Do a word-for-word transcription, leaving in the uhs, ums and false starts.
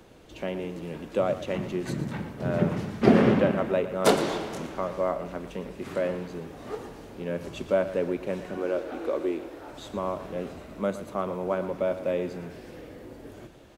Training, you know, your diet changes, um, you don't have late nights, you can't go out and have a drink with your friends, and you know, if it's your birthday weekend coming up, you've got to be smart. You know, most of the time I'm away on my birthdays, and